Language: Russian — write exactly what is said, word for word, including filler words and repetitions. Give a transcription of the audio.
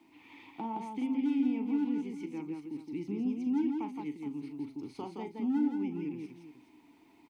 Стремление выразить себя в искусстве, изменить мир посредством искусства, создать новый мир